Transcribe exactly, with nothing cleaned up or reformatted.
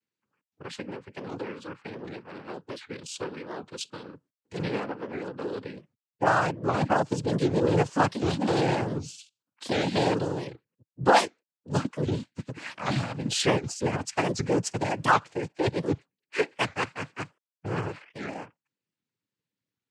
A significant other is a family member between solely autism and unavailability. God, my mouth has been giving me a fucking years. Can't handle it. But, luckily, I have insurance, so it's time to go to that doctor.